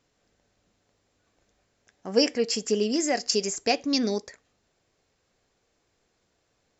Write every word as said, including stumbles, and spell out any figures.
выключи телевизор через пять минут